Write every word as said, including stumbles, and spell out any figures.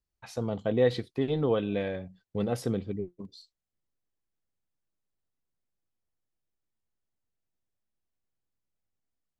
احسن ما نخليها شيفتين ولا ونقسم الفلوس؟